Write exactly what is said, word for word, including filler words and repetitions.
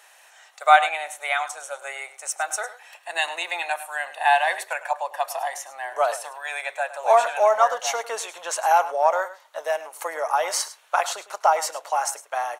dividing it into the ounces of the dispenser, and then leaving enough room to add. I always put a couple of cups of ice in there, right, just to really get that dilution. Or, or another trick is you can just add water, and then for your ice, actually put the ice in a plastic bag.